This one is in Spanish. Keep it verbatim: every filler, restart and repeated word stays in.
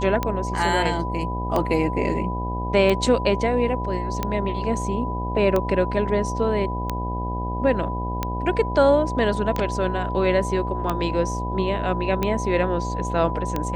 Yo la conocí solo a Ah, ella. ok, ok, ok, ok. De hecho, ella hubiera podido ser mi amiga, sí, pero creo que el resto de, bueno, creo que todos menos una persona hubiera sido como amigos mía, amiga mía si hubiéramos estado en presencia.